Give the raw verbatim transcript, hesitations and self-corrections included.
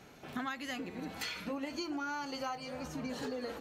हम आगे जाएंगे फिर। दूल्हे की माँ ले जा रही है, सीढ़ी से ले ले।